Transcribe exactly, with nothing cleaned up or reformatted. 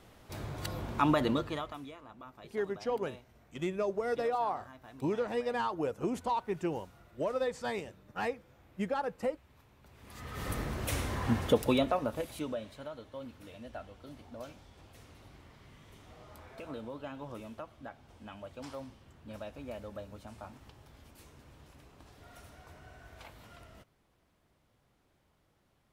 Ông Bay thì mức khi đấu tam giác là ba phẩy sáu mươi bảy. You need to know where they are, who they're hanging out with, who's talking to them, what are they saying, right? You got to take. Trục của giảm tốc là thép siêu bền, sau đó được tô nhiệt luyện để tạo độ cứng tuyệt đối. Chất lượng bổ gan của hồ giảm tốc đặc, nặng và chống rung, nhờ vậy cái dài độ bền của sản phẩm.